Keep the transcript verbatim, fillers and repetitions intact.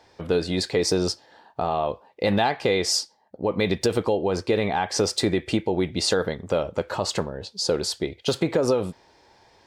of those use cases. Uh, in that case, what made it difficult was getting access to the people we'd be serving, the the customers, so to speak, just because of